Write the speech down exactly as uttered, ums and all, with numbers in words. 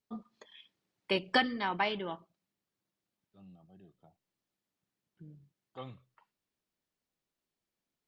Cái cân nào bay được? Cân nào bay được hả? Ừ. Cân.